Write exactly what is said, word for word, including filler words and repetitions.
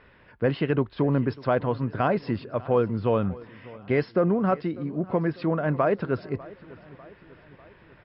welche Reduktionen bis zweitausenddreißig erfolgen sollen. Gestern nun hat die E U-Kommission ein weiteres